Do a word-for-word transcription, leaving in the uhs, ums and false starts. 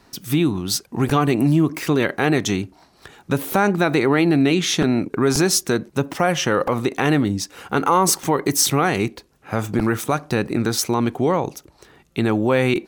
views regarding nuclear energy, the fact that the Iranian nation resisted the pressure of the enemies and asked for its right have been reflected in the Islamic world in a way